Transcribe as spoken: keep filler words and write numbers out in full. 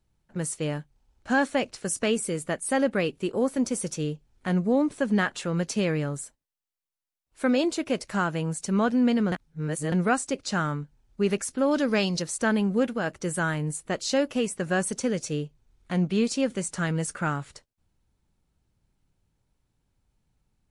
atmosphere, perfect for spaces that celebrate the authenticity and warmth of natural materials. From intricate carvings to modern minimalism and rustic charm, we've explored a range of stunning woodwork designs that showcase the versatility and beauty of this timeless craft.